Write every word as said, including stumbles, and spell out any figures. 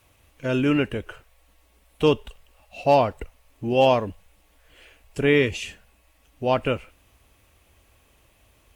a lunatic. Tut, hot, warm. Tresh, water.